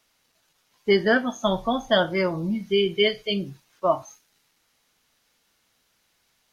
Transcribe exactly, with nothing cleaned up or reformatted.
Ses œuvres sont conservées au musée d'Helsingfors.